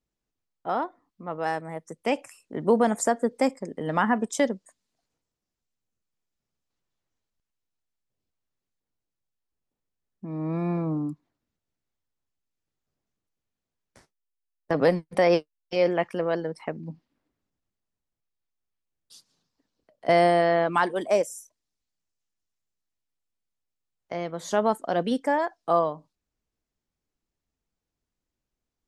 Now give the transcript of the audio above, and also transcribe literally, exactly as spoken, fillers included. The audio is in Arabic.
اه، ما بقى ما هي بتتاكل، البوبة نفسها بتتاكل، اللي معاها بتشرب. مم. طب انت ايه إيه الاكل بقى اللي بتحبه؟ آه مع القلقاس. آه بشربها في ارابيكا اه.